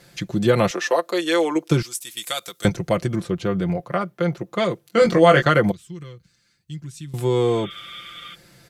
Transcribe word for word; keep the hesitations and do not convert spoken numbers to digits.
și cu Diana Șoșoacă e o luptă justificată pentru Partidul Social Democrat, pentru că, într-o oarecare măsură, inclusiv